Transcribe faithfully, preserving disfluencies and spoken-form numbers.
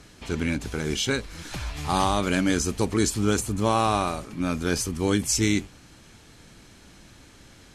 to je brinete previše, a vreme je za Top listu dvesta dva na dvesta dvojici.